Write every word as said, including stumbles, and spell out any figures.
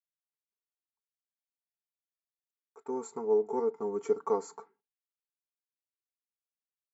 кто основал город новочеркасск?